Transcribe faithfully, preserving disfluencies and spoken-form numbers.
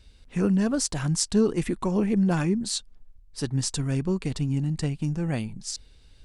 "He'll never stand still if you call him names," said Mister Rabel, getting in and taking the reins.